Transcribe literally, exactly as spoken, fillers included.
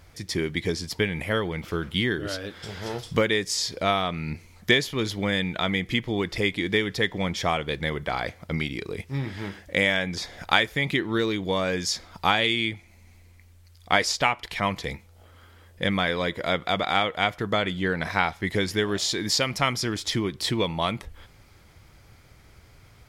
to it because it's been in heroin for years. Right. Mm-hmm. But it's um, this was when I mean people would take it. They would take one shot of it and they would die immediately. Mm-hmm. And I think it really was. I I stopped counting. In my like about after about a year and a half because there was sometimes there was two two a month.